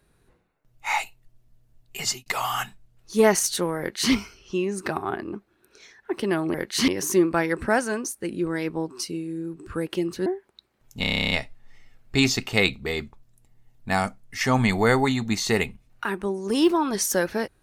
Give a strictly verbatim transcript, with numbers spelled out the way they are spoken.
Hey, is he gone? Yes, George, he's gone. I can only assume by your presence that you were able to break into her. Yeah, piece of cake, babe. Now, show me, where will you be sitting? I believe on the sofa.